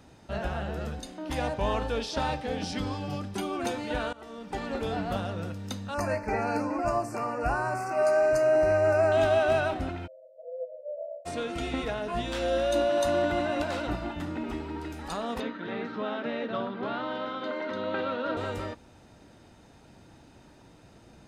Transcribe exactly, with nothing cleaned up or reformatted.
Qui apporte chaque jour tout le bien, tout le mal, avec elle où l'on s'enlace, se dit adieu, avec les soirées d'angoisse.